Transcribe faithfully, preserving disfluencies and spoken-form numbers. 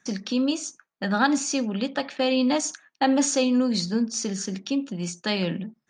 aselkim-is, dɣa nessiwel i Takfarinas, amasay n ugezdu n tsenselkimt deg Stayel.